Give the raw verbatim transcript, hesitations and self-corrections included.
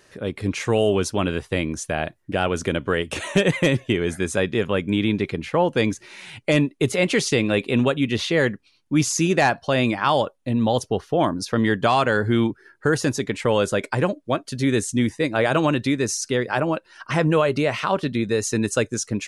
like control was one of the things that God was going to break. It was this idea of like needing to control things. And it's interesting, like in what you just shared, we see that playing out in multiple forms from your daughter, who her sense of control is like, I don't want to do this new thing. Like, I don't want to do this scary. I don't want, I have no idea how to do this. And it's like this control